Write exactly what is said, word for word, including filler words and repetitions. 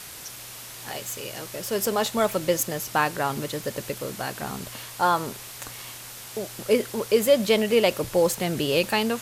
I see. Okay, so it's a much more of a business background, which is the typical background. Um, is, is it generally like a post M B A kind of